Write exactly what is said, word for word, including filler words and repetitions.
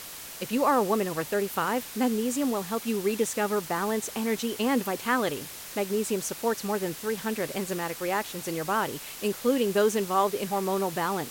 If you are a woman over thirty-five, magnesium will help you rediscover balance, energy, and vitality. Magnesium supports more than three hundred enzymatic reactions in your body, including those involved in hormonal balance.